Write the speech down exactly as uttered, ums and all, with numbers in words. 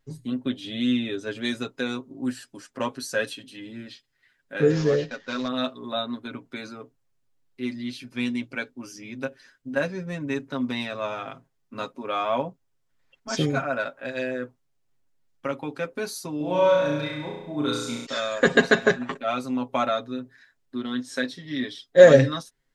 cinco dias, às vezes até os, os próprios sete dias. É, Pois eu acho é. que até lá, lá no Ver o Peso eles vendem pré-cozida. Deve vender também ela natural. Mas, Sim. cara, é, para qualquer pessoa é meio loucura, assim, tá cozinhando em casa uma parada durante sete dias. É. Imagina